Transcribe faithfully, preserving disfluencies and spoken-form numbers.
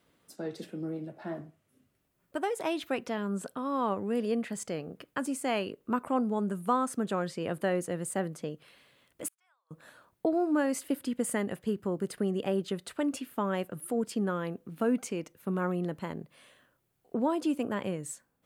voted for Marine Le Pen. But those age breakdowns are really interesting. As you say, Macron won the vast majority of those over seventy. But still, almost fifty percent of people between the age of twenty-five and forty-nine voted for Marine Le Pen. Why do you think that is?